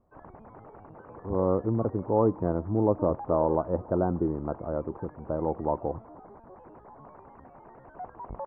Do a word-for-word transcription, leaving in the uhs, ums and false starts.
Öö, ymmärsinkö oikein, että mulla saattaa olla ehkä lämpimimmät ajatukset tätä elokuvaa kohtaan?